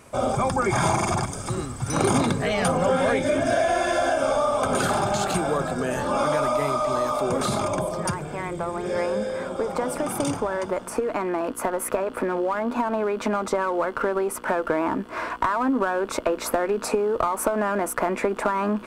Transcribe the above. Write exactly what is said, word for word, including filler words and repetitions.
No break. Mm-hmm. Damn, no break. Just keep working, man. I got a game plan for us. Tonight here in Bowling Green, we've just received word that two inmates have escaped from the Warren County Regional Jail Work Release Program. Alan Roach, age thirty-two, also known as Country Twang,